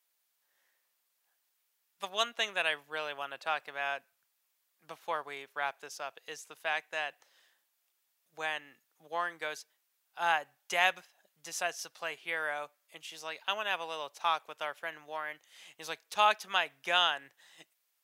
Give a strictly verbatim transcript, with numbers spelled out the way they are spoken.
The one thing that I really want to talk about before we wrap this up is the fact that when Warren goes, uh, Deb decides to play hero, and she's like, I want to have a little talk with our friend Warren. He's like, talk to my gun.